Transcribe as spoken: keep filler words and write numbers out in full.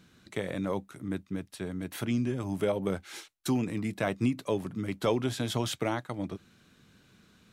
En ook met, met, uh, met vrienden. Hoewel we toen in die tijd niet over de methodes en zo spraken. Want dat